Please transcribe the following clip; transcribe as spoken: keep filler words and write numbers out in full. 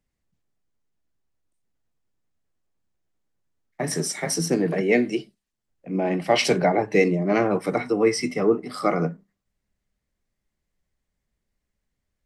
حاسس حاسس ان الايام دي ما ينفعش ترجع لها تاني. يعني انا لو فتحت فاي سيتي هقول ايه الخرا ده.